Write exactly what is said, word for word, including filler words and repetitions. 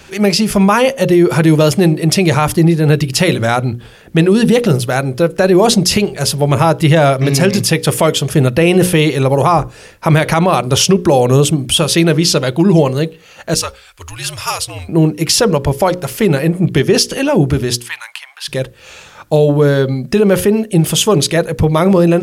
Man kan sige, for mig er det jo, har det jo været sådan en, en ting, jeg har haft inde i den her digitale verden. Men ude i virkelighedens verden, der, der er det jo også en ting, altså, hvor man har de her metaldetektorfolk, som finder danefæ, eller hvor du har ham her kammeraten, der snubler over noget, som så senere viser sig at være guldhornet, ikke? Altså, hvor du ligesom har sådan nogle, nogle eksempler på folk, der finder enten bevidst eller ubevidst finder en kæmpe skat. Og øh, det der med at finde en forsvunden skat er på mange måder en eller